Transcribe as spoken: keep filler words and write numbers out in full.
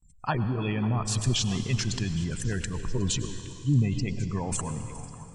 I really am not sufficiently interested in the affair to oppose you. You may take the girl for me.